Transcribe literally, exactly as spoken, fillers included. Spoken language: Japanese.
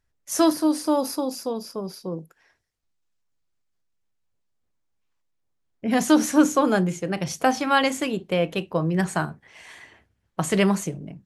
そうそうそうそうそうそうそう。いや、そうそうそうなんですよ。なんか親しまれすぎて結構皆さん忘れますよね。